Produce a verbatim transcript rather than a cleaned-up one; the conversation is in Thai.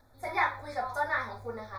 ฉันอยากคุยกับเจ้านายของคุณนะคะ